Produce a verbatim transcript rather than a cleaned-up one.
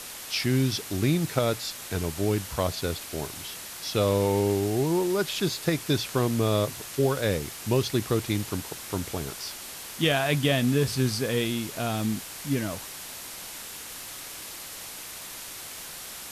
Choose lean cuts and avoid processed forms. So let's just take this from uh, four A, mostly protein from from plants. Yeah, again, this is a, um, you know,